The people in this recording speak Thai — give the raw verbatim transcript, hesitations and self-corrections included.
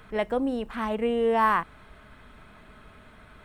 แล้วก็มีพายเรือ